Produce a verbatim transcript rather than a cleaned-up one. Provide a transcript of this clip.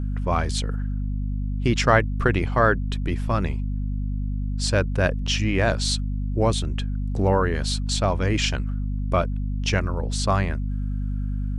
advisor. He tried pretty hard to be funny, said that G S wasn't glorious salvation, but general science.